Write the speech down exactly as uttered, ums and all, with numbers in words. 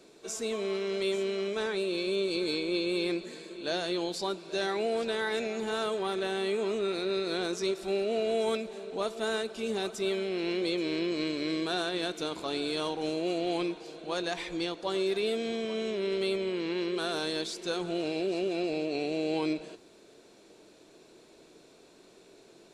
من معين لا يصدعون عنها ولا ينزفون وفاكهة مما يتخيرون ولحم طير مما يشتهون